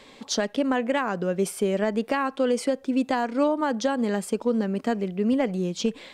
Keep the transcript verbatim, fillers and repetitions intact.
che malgrado avesse radicato le sue attività a Roma già nella seconda metà del duemiladieci,